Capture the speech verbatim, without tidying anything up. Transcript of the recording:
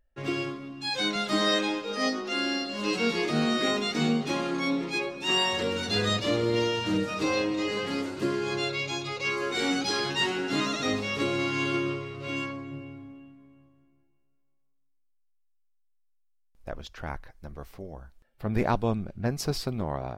That was track number four. From the album Mensa Sonora,